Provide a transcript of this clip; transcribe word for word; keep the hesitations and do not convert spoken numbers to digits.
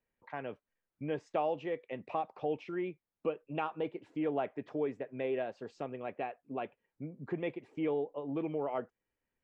kind of nostalgic and pop culture-y, but not make it feel like the toys that made us or something like that, like could make it feel a little more art.